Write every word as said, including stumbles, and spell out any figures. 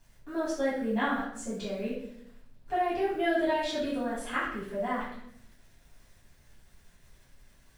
"Most likely not," said Jerry, "but I don't know that I shall be the less happy for that."